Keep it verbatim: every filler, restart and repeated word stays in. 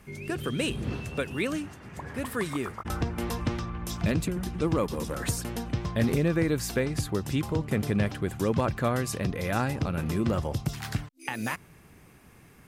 Good for me, but really, good for you. Enter the Roboverse, an innovative space where people can connect with robot cars and A I on a new level. And that